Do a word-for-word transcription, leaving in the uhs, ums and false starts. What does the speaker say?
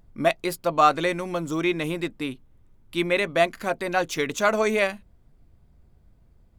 ਮੈਂ ਇਸ ਤਬਾਦਲੇ ਨੂੰ ਮਨਜ਼ੂਰੀ ਨਹੀਂ ਦਿੱਤੀ। ਕੀ ਮੇਰੇ ਬੈਂਕ ਖਾਤੇ ਨਾਲ ਛੇੜਛਾੜ ਹੋਈ ਹੈ?